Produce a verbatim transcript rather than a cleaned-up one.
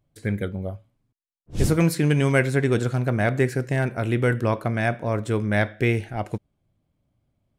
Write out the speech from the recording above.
Explain कर दूंगा। इस वक्त हम स्क्रीन पे न्यू मेट्रो सिटी गुजर खान का मैप देख सकते हैं, अर्ली बर्ड ब्लॉक का मैप, और जो मैप पे आपको